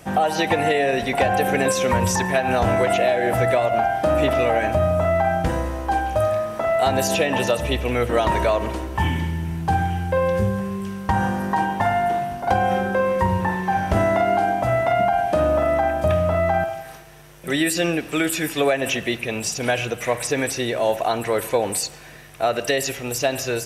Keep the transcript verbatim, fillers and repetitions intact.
As you can hear, you get different instruments depending on which area of the garden people are in. And this changes as people move around the garden. We're using Bluetooth low energy beacons to measure the proximity of Android phones. Uh, the data from the sensors